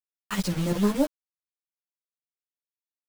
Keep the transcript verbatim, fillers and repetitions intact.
I don't know, Mother.